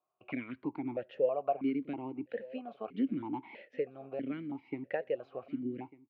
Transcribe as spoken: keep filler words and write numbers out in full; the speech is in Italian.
Cracco, Canovacciuolo, Barbieri Parodi, perfino Suor Germana, se non verranno affiancati alla sua figura.